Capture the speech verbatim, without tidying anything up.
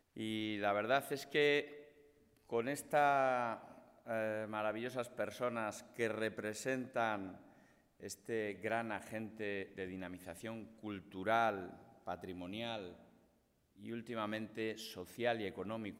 Y la verdad es que con estas eh, maravillosas personas que representan este gran agente de dinamización cultural, patrimonial y últimamente social y económico